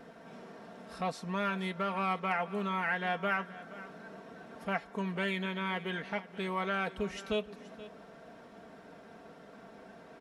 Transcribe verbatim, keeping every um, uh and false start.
خصمان بغى بعضنا على بعض فاحكم بيننا بالحق ولا تشطط